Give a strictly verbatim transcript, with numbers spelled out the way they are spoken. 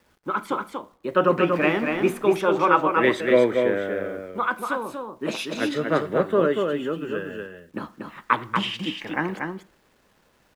No a co, a co? Je to dobrý krém? Vyzkoušel ho na botu. Vyzkoušel. No a co? Leští. A co pak o to leští? Dobře. No, no. A když ty krám...